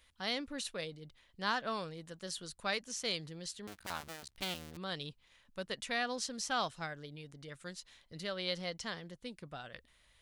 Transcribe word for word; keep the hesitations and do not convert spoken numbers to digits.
I am persuaded not only that this was quite the same to Mister Micawber as paying the money, but that Traddles himself hardly knew the difference until he had had time to think about it.